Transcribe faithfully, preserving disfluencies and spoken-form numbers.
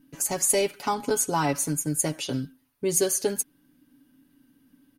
have saved countless lives since inception. Resistance